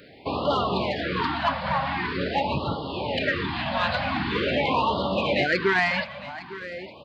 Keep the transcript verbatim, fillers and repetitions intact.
Hi, Grace. Hi, Grace.